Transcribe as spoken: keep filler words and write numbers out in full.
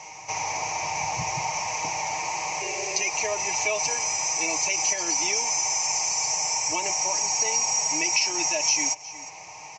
Take care of your filter, it'll take care of you. One important thing, make sure that you